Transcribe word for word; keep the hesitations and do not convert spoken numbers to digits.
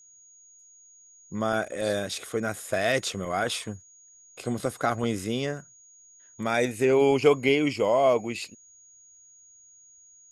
Mas, é, acho que foi na sétima, eu acho, que começou a ficar ruinzinha. Mas eu joguei os jogos,